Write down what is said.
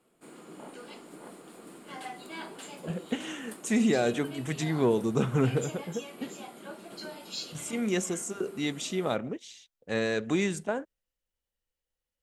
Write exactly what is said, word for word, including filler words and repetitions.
Tüh ya, çok ipucu gibi oldu, doğru. İsim yasası diye bir şey varmış. Ee, bu yüzden